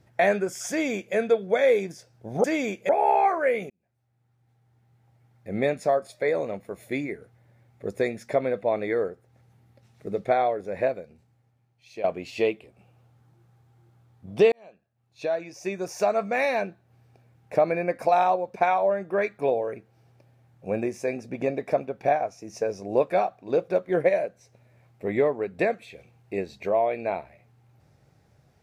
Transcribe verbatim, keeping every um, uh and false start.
and the sea and the waves sea roaring. And men's hearts failing them for fear, for things coming upon the earth, for the powers of heaven shall be shaken. Then shall you see the Son of Man coming in a cloud with power and great glory. When these things begin to come to pass, he says, look up, lift up your heads, for your redemption is drawing nigh.